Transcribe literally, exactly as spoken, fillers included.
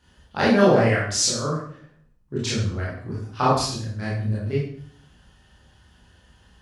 "I know I am, sir," returned Webb with obstinate magnanimity.